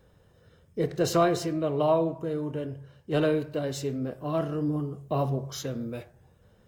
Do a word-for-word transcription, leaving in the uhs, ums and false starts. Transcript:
että saisimme laupeuden ja löytäisimme armon avuksemme